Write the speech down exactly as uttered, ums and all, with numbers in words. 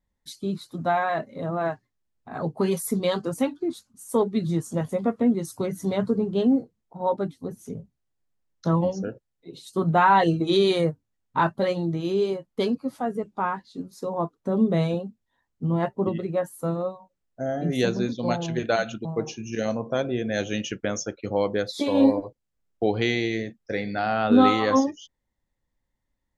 Acho que estudar, ela, a- o conhecimento, eu sempre soube disso, né? Sempre aprendi isso. Conhecimento ninguém rouba de você. Com Então, cer- estudar, ler, aprender, tem que fazer parte do seu hobby também. Não é por e, obrigação. é, e Isso é às muito vezes uma bom, muito atividade do bom. cotidiano tá ali, né? A gente pensa que hobby é Sim, só correr, treinar, ler, não. assistir.